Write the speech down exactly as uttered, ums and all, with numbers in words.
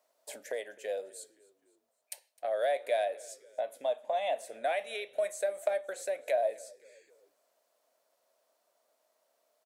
It's from Trader Joe's. All right, guys. That's my plan. So ninety-eight point seven five percent, guys.